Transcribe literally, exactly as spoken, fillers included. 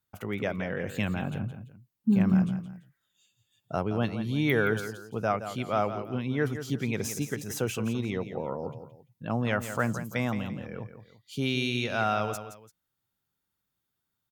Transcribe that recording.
after we got married. I can't imagine. Can't mm-hmm. imagine. Uh, we uh, went years without keep. Uh, we went years with keeping it a secret to the social media world, and only our friends and family knew. He uh, was